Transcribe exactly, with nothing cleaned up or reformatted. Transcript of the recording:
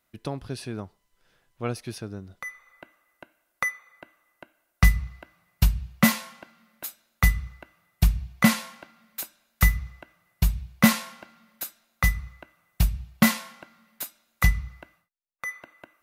du temps précédent. Voilà ce que ça donne.